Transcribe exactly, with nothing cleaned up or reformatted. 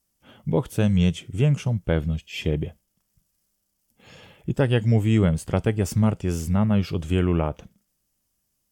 bo chcę mieć większą pewność siebie. I tak jak mówiłem, strategia SMART jest znana już od wielu lat.